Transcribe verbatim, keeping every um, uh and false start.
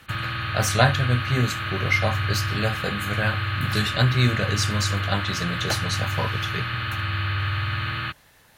Als Leiter der Piusbruderschaft ist Lefebvre durch Antijudaismus und Antisemitismus hervorgetreten.